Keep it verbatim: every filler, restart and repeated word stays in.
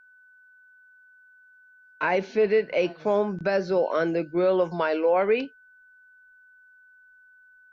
I fitted a chrome bezel on the grille of my lorry.